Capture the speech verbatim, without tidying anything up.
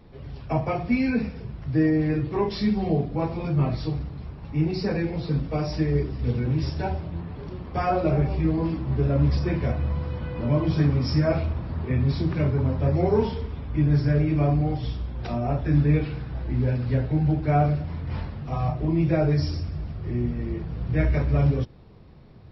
A partir del próximo cuatro de marzo iniciaremos el pase de revista para la región de la Mixteca. Lo vamos a iniciar en Izúcar de Matamoros y desde ahí vamos a atender y a, y a convocar a unidades eh, de Acatlán.